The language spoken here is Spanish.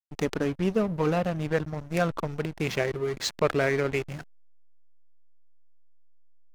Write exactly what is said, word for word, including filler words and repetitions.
prohibido volar a nivel mundial con British Airways por la aerolínea.